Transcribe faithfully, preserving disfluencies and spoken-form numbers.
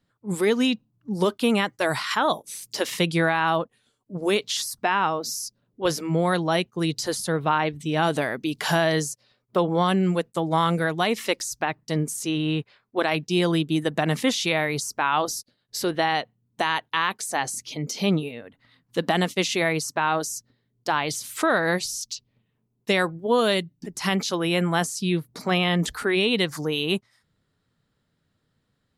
really looking at their health to figure out which spouse was more likely to survive the other, because the one with the longer life expectancy would ideally be the beneficiary spouse so that that access continued. The beneficiary spouse dies first, there would potentially, unless you've planned creatively,